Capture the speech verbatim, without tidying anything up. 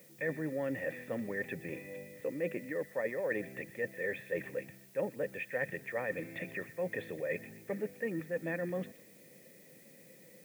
Everyone has somewhere to be, so make it your priority to get there safely. Don't let distracted driving take your focus away from the things that matter most.